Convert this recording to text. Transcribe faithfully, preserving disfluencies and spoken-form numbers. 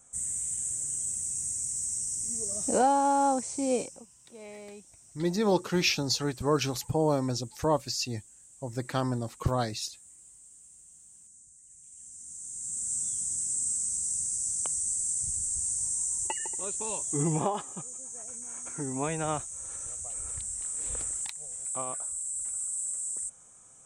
わー、惜しい。Okay. Medieval Christians read Virgil's poem as a prophecy of the coming of Christ. Nice うまっうまいなあ。